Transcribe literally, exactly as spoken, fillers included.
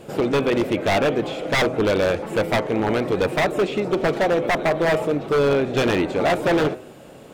De verificare, deci calculele se fac în momentul de față și după care etapa a doua sunt generice. Astfel